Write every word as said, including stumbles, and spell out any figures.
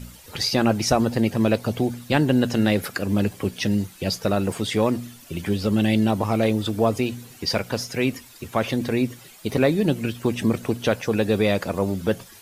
ክርስቲያን አዲስ ዓመትን የተመለከቱ ያንድነትና የፍቅር መልእክቶችን ያስተላልፉ ሲሆን የልጆች ዘመናዊና ባህላዊ ውዝዋዜ፣ የሰርከስ ትርኢት፣ የፋሽን ትርኢት፣ የተለያዩ ንግድ ድርጅቶች ምርቶቻቸውን ለገበያ ያቀረቡበት